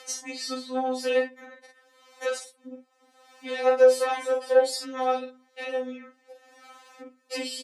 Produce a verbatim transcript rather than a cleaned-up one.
ist nicht so so selten, dass ja, das war so großen Mal, ähm, dich